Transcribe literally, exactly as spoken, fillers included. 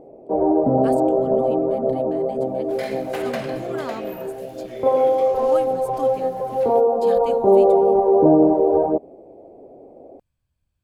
આ સ્ટોરનું inventory management સંપૂર્ણ અવ્યવસ્થિત છે. કોઈ વસ્તુ ત્યાં નથી જ્યાં તે હોવી જોઈએ.